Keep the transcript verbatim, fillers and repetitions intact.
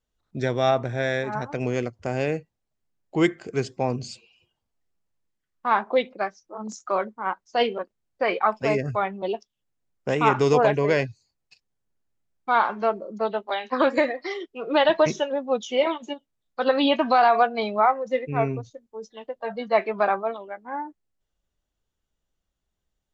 जवाब है, जहां तक हाँ। मुझे लगता है, क्विक रिस्पॉन्स। हाँ, क्विक रेस्पॉन्स कोड, हाँ सही बात। सही, आपको सही एक है। पॉइंट मिला। सही है, हाँ, दो दो पूरा पॉइंट हो सही। गए। हाँ, दो दो दो पॉइंट हो गए। मेरा क्वेश्चन भी पूछिए मुझे। मतलब ये तो बराबर नहीं हुआ, मुझे भी थर्ड हम्म। क्वेश्चन पूछने थे तभी जाके बराबर होगा ना।